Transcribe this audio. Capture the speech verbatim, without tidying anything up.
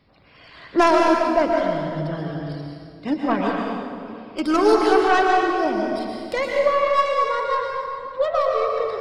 Now put back here, my darlings. Don't worry. It'll all come right in the end. Don't you worry, Mother. What are you going to